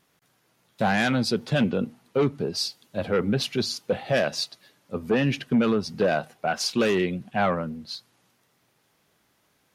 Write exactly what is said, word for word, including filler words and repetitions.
Diana's attendant, Opis, at her mistress' behest, avenged Camilla's death by slaying Aruns.